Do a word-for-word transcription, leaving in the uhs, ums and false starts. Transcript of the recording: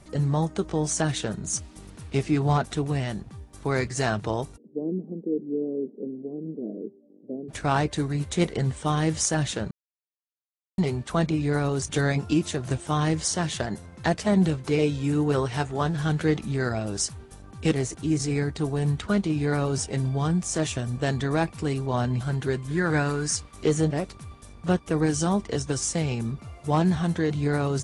in multiple sessions. If you want to win, for example, one hundred euros in one day, then try to reach it in five sessions. Winning twenty euros during each of the five sessions, at end of day you will have one hundred euros. It is easier to win twenty euros in one session than directly one hundred euros, isn't it? But the result is the same, one hundred euros.